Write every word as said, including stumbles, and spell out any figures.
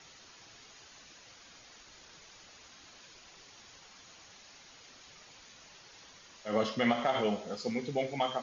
Eu gosto de comer macarrão. Eu sou muito bom com macarrão.